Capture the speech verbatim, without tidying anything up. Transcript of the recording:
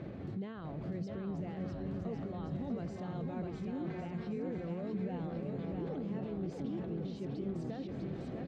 Now, Chris now, brings that Oklahoma-style barbecue back here to the Rogue Valley. Even having mesquite shipped in special.